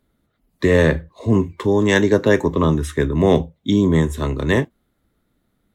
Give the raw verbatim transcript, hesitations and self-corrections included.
で、本当にありがたいことなんですけれども、イーメンさんがね、